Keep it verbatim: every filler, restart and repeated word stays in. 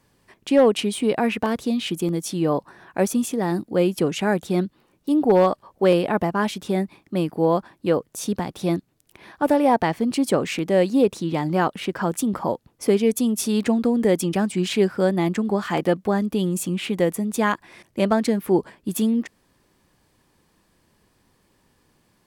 只有持续二十八天时间的汽油，而新西兰为九十二天，英国为二百八十天，美国有七百天。澳大利亚百分之九十的液体燃料是靠进口。随着近期中东的紧张局势和南中国海的不安定形势的增加，联邦政府已经